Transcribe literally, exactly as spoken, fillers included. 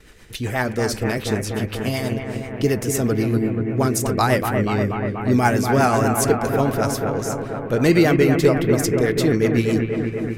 If you have those connections, if you can get it to somebody who wants to buy it from you, you might as well and skip the film festivals. But maybe I'm being too optimistic there too. Maybe